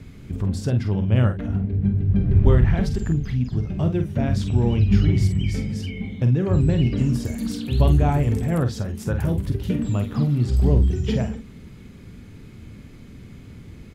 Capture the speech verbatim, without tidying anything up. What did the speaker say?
from Central America, where it has to compete with other fast-growing tree species. And there are many insects, fungi, and parasites that help to keep Meconia's growth in check.